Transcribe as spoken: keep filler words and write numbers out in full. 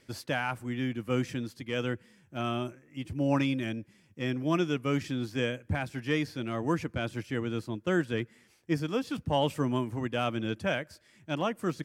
the staff, we do devotions together uh, each morning, and, and one of the devotions that Pastor Jason, our worship pastor, shared with us on Thursday, he said, let's just pause for a moment before we dive into the text. And I'd like for us to